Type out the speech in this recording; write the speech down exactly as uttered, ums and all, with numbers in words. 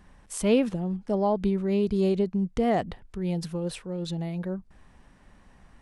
Save them, they'll all be radiated and dead. Brienne's voice rose in anger.